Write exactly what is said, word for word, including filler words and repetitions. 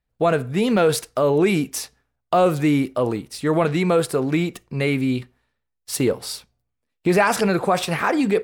one of the most elite of the elites. You're one of the most elite Navy SEALs. He was asking her the question, how do you get